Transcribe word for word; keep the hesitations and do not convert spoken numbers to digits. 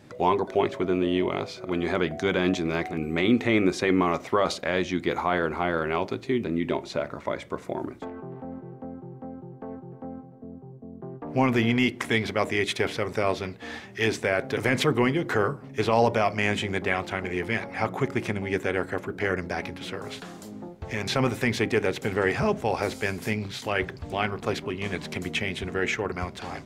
Longer points within the U S. When you have a good engine that can maintain the same amount of thrust as you get higher and higher in altitude, then you don't sacrifice performance. One of the unique things about the H T F seven thousand is that events are going to occur. It's all about managing the downtime of the event. How quickly can we get that aircraft repaired and back into service? And some of the things they did that's been very helpful has been things like line replaceable units can be changed in a very short amount of time.